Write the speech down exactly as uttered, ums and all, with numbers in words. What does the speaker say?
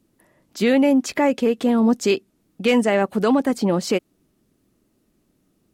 じゅうねん近い経験を持ち、現在は子どもたちに教え、